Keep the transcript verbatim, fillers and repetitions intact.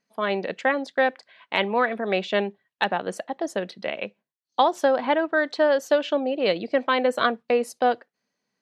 find a transcript and more information about this episode today. Also, head over to social media. You can find us on Facebook,